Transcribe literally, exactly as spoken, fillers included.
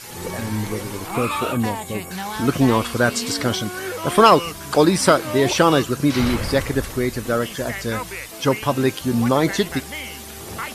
and looking out for that discussion. But for now, Olisa Deashana is with me, the Executive Creative Director at uh, Joe Public United. The